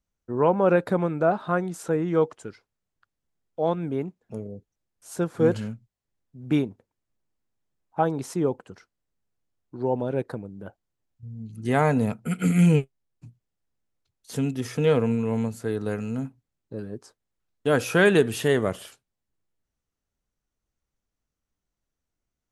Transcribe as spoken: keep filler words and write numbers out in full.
Roma rakamında hangi sayı yoktur? on bin, Evet. Hı sıfır, hı. bin. Hangisi yoktur? Roma rakamında. Yani şimdi düşünüyorum Roma sayılarını. Evet. Ya şöyle bir şey var.